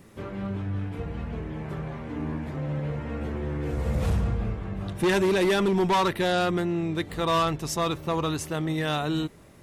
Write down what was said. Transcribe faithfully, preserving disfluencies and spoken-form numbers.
في هذه الأيام المباركة من ذكرى انتصار الثورة الإسلامية